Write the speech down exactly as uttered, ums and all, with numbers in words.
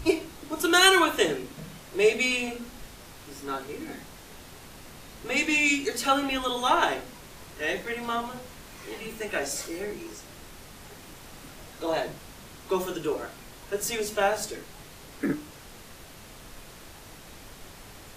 What's the matter with him? Maybe he's not here. Maybe you're telling me a little lie. Hey, pretty mama? Maybe you think I scare easy. Go ahead. Go for the door. Let's see who's faster.